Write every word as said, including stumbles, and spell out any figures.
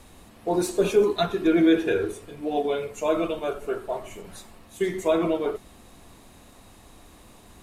For the special antiderivatives involving trigonometric functions, see trigonometry.